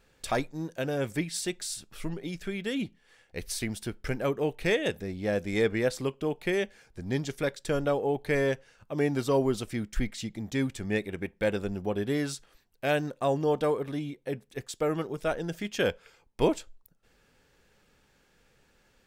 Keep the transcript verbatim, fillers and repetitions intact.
Titan and a V six from E three D. It seems to print out okay. The uh, the A B S looked okay. The NinjaFlex turned out okay. I mean, there's always a few tweaks you can do to make it a bit better than what it is, and I'll no doubtedly experiment with that in the future. But